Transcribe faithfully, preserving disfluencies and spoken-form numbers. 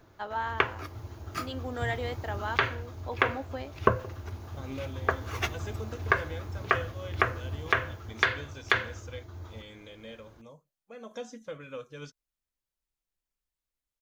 ¿Estaba ningún horario de trabajo o cómo fue? Ándale, hace cuenta que me habían cambiado el horario a principios de semestre en enero, ¿no? Bueno, casi febrero, ya ves.